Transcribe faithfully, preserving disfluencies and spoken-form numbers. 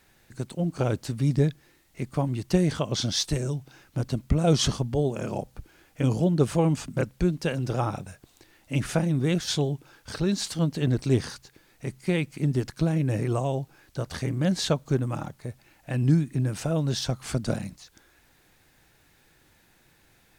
het onkruid te wieden. Ik kwam je tegen als een steel met een pluizige bol erop, in ronde vorm met punten en draden. Een fijn weefsel, glinsterend in het licht. Ik keek in dit kleine heelal dat geen mens zou kunnen maken en nu in een vuilniszak verdwijnt.